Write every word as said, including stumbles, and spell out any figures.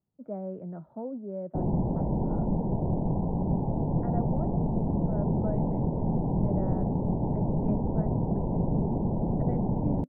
day in the whole year that I express love. And I want you for a moment to consider a different point of view. And there's two